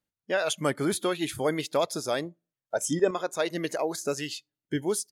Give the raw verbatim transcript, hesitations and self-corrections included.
Ja, erstmal grüßt euch, ich freue mich, da zu sein. Als Liedermacher zeichne mich aus, dass ich bewusst